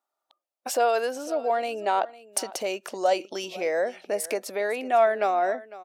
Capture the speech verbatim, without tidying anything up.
So this is a warning not to take lightly here. This gets very nar-nar.